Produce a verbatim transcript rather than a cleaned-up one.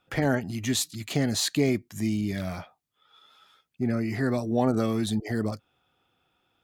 parent, you just, you can't escape the, uh, you know, you hear about one of those and you hear about